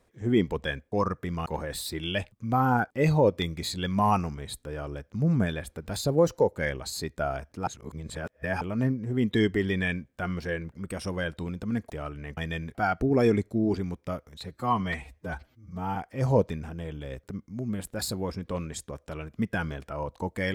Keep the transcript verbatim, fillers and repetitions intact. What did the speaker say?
hyvin potent korpimakohe sille. Mä ehdotinkin sille maanomistajalle, että mun mielestä tässä voisi kokeilla sitä, että läsnäkin se sellainen hyvin tyypillinen tämmöiseen, mikä soveltuu, niin tämmöinen kotiaalinen pääpuula oli kuusi, mutta se kamehtä. Mä ehdotin hänelle, että mun mielestä tässä voisi nyt onnistua tällainen, että mitä mieltä oot kokeilla.